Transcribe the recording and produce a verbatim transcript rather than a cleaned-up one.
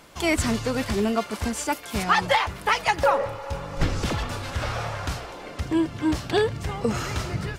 깨 장독을 닦는 것부터 시작해요. 안 돼! 당장 좀! 응, 응, 응.